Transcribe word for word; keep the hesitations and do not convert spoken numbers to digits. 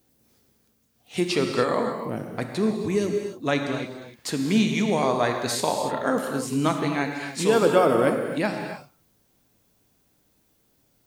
hit your girl. Right. Like, dude, we're like, like, to me, you are like the salt of the earth. There's nothing I... So, you have a daughter, right? Yeah.